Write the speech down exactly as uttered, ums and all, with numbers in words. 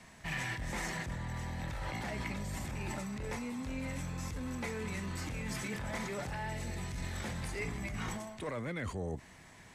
I can see a million years, a million tears behind your eyes. Take me home. Τώρα δεν έχω